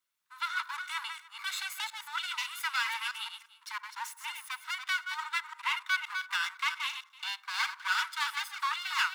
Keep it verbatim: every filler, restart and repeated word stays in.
वह उद्यमी नशे से गोली नहीं संभाल रहे थे जब उसने सफलतापूर्वक ऋण का भुगतान करके एक और ब्रांच ऑफिस खोल लिया।